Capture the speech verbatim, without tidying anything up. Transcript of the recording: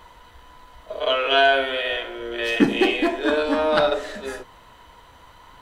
Hola, bienvenidos.